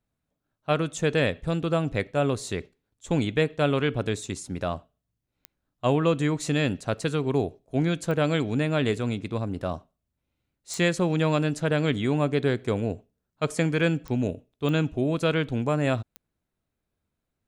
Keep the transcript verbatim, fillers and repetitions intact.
하루 최대 편도당 백 달러씩 총 이백 달러를 받을 수 있습니다. 아울러 뉴욕시는 자체적으로 공유 차량을 운행할 예정이기도 합니다. 시에서 운영하는 차량을 이용하게 될 경우 학생들은 부모 또는 보호자를 동반해야 합니다.